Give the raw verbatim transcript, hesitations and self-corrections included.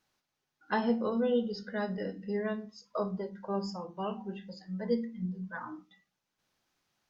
I have already described the appearance of that colossal bulk which was embedded in the ground.